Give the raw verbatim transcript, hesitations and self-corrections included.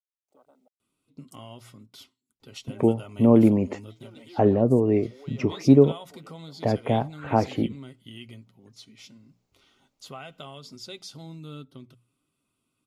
No Limit, al lado de Yujiro Takahashi.